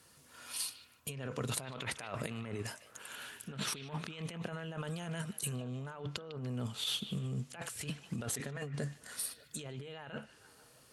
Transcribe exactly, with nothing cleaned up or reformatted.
y el aeropuerto estaba en otro estado, en Mérida. Nos fuimos bien temprano en la mañana en un auto donde nos... un taxi, básicamente, y al llegar